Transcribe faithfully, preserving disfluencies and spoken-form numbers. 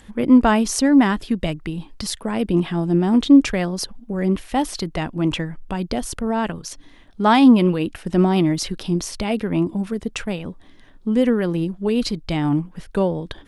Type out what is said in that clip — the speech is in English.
written by Sir Matthew Begbie, describing how the mountain trails were infested that winter by desperados, lying in wait for the miners who came staggering over the trail, literally weighted down with gold.